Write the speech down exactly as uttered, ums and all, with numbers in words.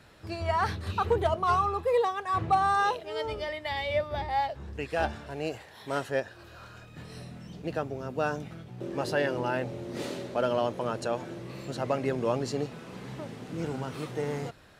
Kia, aku tidak mau lu kehilangan abang. Jangan tinggalin ayah, Bang. Rika, Ani, maaf ya. Ini kampung abang. Masa yang lain pada ngelawan pengacau, terus abang diam doang di sini. Ini rumah kita.